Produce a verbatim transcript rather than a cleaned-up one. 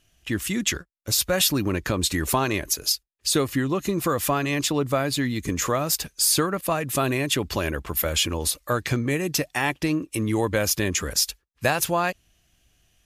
your future, especially when it comes to your finances. So if you're looking for a financial advisor you can trust, certified financial planner professionals are committed to acting in your best interest. That's why